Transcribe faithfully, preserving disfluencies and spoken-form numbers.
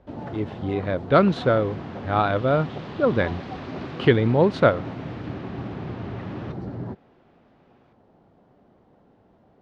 If ye have done so, however, well then, kill him also.